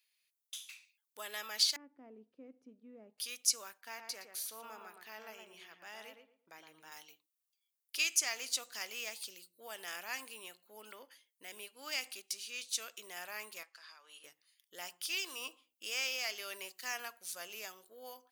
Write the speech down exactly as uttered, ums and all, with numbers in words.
Bwana Mashaka aliketi juu ya kiti wakati akisoma makala yenye habari mbalimbali. Kiti alichokalia kilikuwa na rangi nyekundu na miguu ya kiti hicho ina rangi ya kahawia. Lakini yeye alionekana kuvalia nguo